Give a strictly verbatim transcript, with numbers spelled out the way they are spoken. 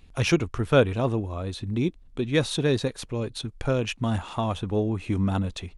I should have preferred it otherwise, indeed, but yesterday's exploits have purged my heart of all humanity.